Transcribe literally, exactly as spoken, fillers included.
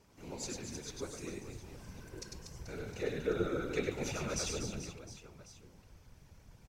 Comment c'est exploité, euh, quelle, euh, quelle confirmation.